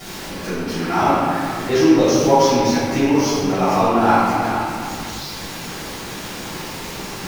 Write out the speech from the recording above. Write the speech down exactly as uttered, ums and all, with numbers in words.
tradicional, és un dels pocs insectívors de la fauna àrtica.